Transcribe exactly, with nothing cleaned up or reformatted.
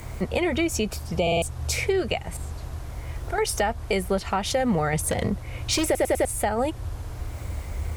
and introduce you to today's two guests. First up is Latasha Morrison. She's a selling